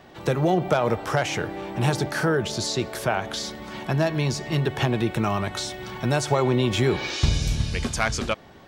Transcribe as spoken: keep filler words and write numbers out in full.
that won't bow to pressure and has the courage to seek facts. And that means independent economics. And that's why we need you. Make a tax deduction.